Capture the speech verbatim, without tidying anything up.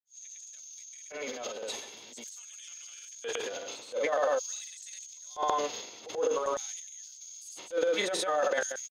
You know, the, the, we are really long for the variety. So these are our